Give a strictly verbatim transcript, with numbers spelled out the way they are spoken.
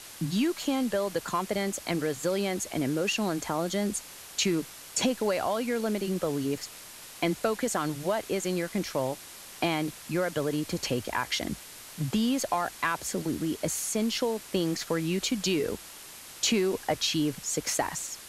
you can build the confidence and resilience and emotional intelligence to take away all your limiting beliefs and focus on what is in your control and your ability to take action. These are absolutely essential things for you to do to achieve success.